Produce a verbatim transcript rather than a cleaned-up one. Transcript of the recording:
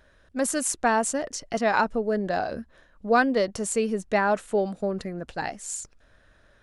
Missus Sparsit, at her upper window, wondered to see his bowed form haunting the place.